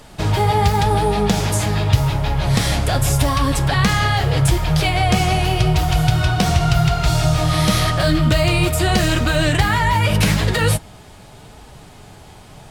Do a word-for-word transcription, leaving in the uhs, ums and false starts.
Held, dat staat buiten kijf. Een beter bereik.